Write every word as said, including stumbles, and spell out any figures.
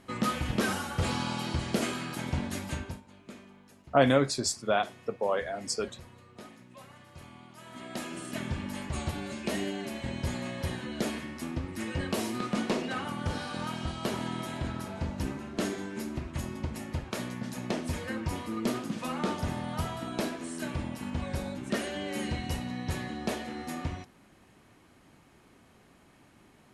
I noticed that, the boy answered.